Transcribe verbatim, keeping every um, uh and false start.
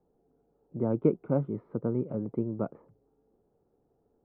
Their gatecrash is certainly anything but.